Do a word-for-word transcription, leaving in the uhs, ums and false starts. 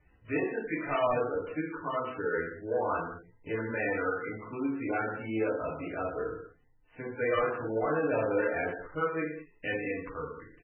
This is because of two contraries. One, in a manner, includes the idea of the other, since they are to one another as perfect and imperfect.